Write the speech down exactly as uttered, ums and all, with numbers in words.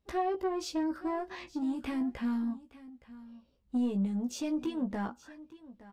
太多想和你探讨，也能签订的。